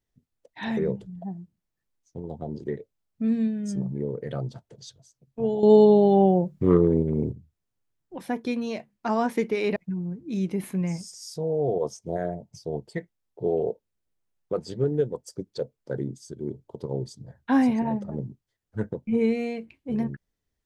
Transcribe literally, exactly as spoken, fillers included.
食べようと、はい、そんな感じでつまみを選んじゃったりします、ね、おー、うん、お酒に合わせて選ぶのもいいですね。そうですね。そう、結構、まあ、自分でも作っちゃったりすることが多いですね。はいはい、はい。へえー、なんか